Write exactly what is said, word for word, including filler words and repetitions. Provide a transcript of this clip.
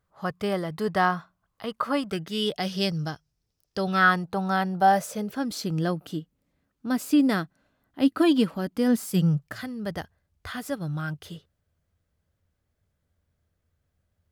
Hotel ꯑꯗꯨꯗ ꯑꯩꯈꯣꯏꯗꯒꯤ ꯑꯍꯦꯟꯕ ꯇꯣꯉꯥꯟ ꯇꯣꯉꯥꯟꯕ ꯁꯦꯟꯐꯝꯁꯤꯡ ꯂꯧꯈꯤ, ꯃꯁꯤꯅ ꯑꯩꯈꯣꯏꯒꯤ ꯍꯣꯇꯦꯜꯁꯤꯡ ꯈꯟꯕꯗ ꯊꯥꯖꯕ ꯃꯥꯡꯈꯤ ꯫